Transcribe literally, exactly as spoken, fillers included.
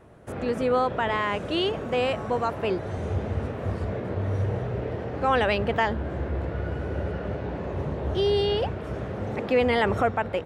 Exclusivo para aquí de Boba Fett. ¿Cómo la ven? ¿Qué tal? Y aquí viene la mejor parte.